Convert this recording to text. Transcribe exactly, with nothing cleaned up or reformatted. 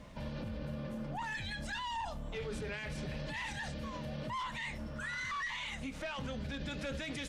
What did you do? It was an accident. Jesus fucking Christ! He fell. The, the, the, the thing just